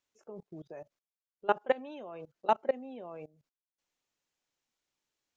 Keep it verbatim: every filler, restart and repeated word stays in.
konfuze: la premiojn, la premiojn.